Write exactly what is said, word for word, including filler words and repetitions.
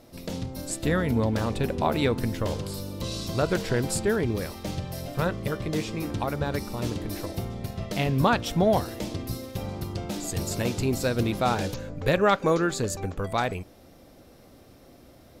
Steering wheel mounted audio controls. Leather trimmed steering wheel. Front air conditioning automatic climate control. And much more. Since nineteen seventy-five, Bedrock Motors has been providing